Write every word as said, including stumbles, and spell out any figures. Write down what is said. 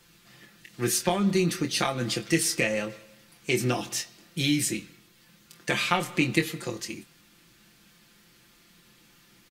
Responding to a challenge of this scale is not easy. There have been difficulties.